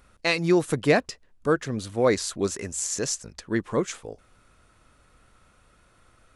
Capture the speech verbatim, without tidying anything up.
And you'll forget? Bertram's voice was insistent, reproachful.